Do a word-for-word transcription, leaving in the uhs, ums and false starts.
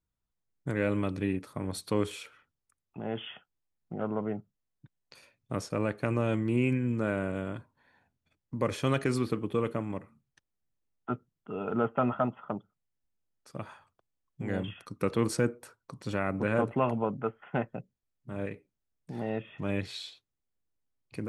ريال مدريد خمستاشر. ماشي، يلا بينا. أسألك أنا مين آه، برشلونة كسبت البطولة كام مرة؟ ست... لا استنى، خمسة خمسة. صح. جامد، ماشي. كنت هتقول ست كنتش كنت هعديها لك. هتلخبط بس. أي. ماشي. ماشي كده.